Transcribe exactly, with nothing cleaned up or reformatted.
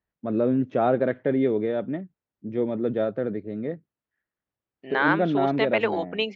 मतलब इन चार कैरेक्टर ये हो गए अपने, जो मतलब ज्यादातर दिखेंगे, तो नाम इनका नाम सोचते क्या हैं पहले, रखना है? ओपनिंग